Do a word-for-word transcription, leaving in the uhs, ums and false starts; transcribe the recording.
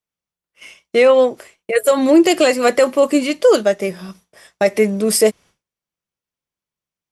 Eu, eu sou muito eclética, vai ter um pouquinho de tudo, vai ter, vai ter do ser,